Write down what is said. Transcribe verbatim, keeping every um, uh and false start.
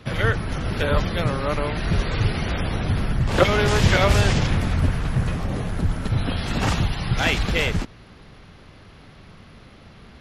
Hurt. Okay, I'm gonna run over. Cody, we're coming. Nice hit.